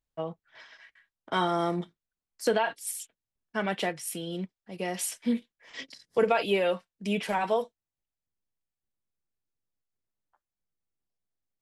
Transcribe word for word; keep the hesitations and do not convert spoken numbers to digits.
So, um, so that's how much I've seen, I guess. What about you? Do you travel?